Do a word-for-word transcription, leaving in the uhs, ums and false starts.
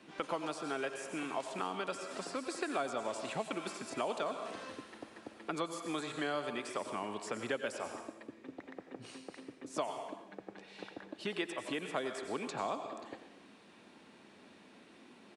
bekommen das in der letzten Aufnahme, dass das so ein bisschen leiser war. Ich hoffe, du bist jetzt lauter. Ansonsten muss ich mir, für die nächste Aufnahme wird es dann wieder besser. So, hier geht es auf jeden Fall jetzt runter.